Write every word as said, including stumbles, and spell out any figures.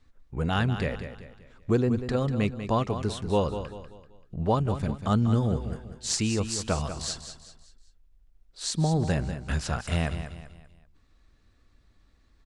When I am dead, will in turn make part of this world one of an unknown sea of stars. Small then as I am,